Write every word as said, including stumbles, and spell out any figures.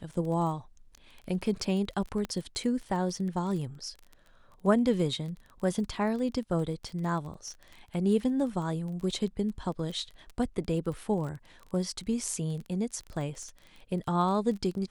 of the wall and contained upwards of two thousand volumes. One division was entirely devoted to novels, and even the volume which had been published but the day before was to be seen in its place in all the dignity